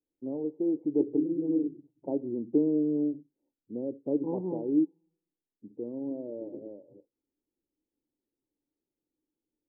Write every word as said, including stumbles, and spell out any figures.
Não, você se deprime, cai desempenho, né? Pede uhum. para sair. Então, é,